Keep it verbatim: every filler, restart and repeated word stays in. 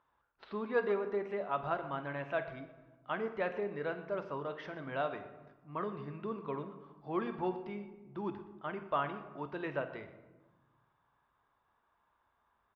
सूर्यदेवतेचे आभार मानण्यासाठी आणि त्याचे निरंतर संरक्षण मिळावे म्हणून हिंदूंकडून होळीभोवती दूध आणि पाणी ओतले जाते.